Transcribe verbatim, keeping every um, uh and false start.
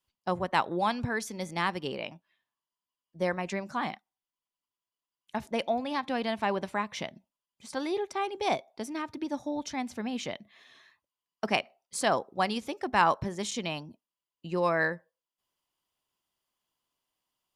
of what that one person is navigating, they're my dream client. If they only have to identify with a fraction, just a little tiny bit. Doesn't have to be the whole transformation. Okay, so when you think about positioning your